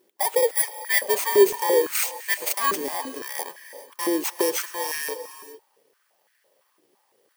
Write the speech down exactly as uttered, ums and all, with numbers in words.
This is the standard is basically